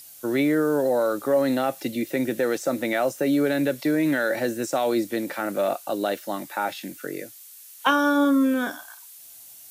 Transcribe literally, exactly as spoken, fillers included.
career or growing up, did you think that there was something else that you would end up doing, or has this always been kind of a, a lifelong passion for you? Um,